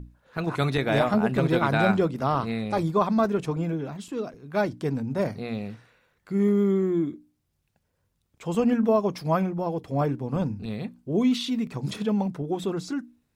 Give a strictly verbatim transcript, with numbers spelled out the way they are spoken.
한국 경제가요? 네, 한국 안정적이다. 경제가 안정적이다. 예. 딱 이거 한마디로 정의를 할 수가 있겠는데 예. 그 조선일보하고 중앙일보하고 동아일보는 예. 오이시디 경제전망 보고서를 쓸